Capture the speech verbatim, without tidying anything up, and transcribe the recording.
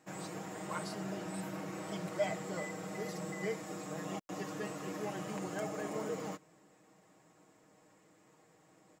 watching me keep backed up. This is ridiculous, man. They just think they want to do whatever they want to do.